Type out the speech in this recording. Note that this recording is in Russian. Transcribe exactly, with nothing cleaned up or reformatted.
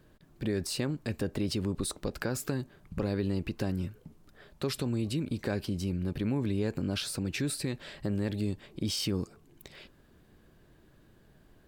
Привет всем, это третий выпуск подкаста «Правильное питание». То, что мы едим и как едим, напрямую влияет на наше самочувствие, энергию и силы.